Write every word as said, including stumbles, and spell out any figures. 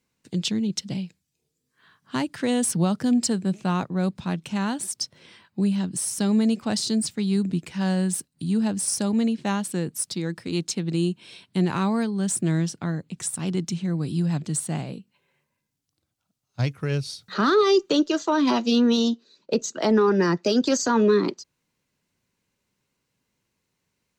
and journey today. Hi, Chris. Welcome to the Thought Row podcast. We have so many questions for you because you have so many facets to your creativity, and our listeners are excited to hear what you have to say. Hi, Chris. Hi. Thank you for having me. It's an honor. Thank you so much.